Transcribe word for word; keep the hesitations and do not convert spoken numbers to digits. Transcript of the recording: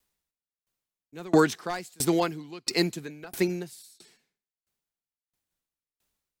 In other words, Christ is the one who looked into the nothingness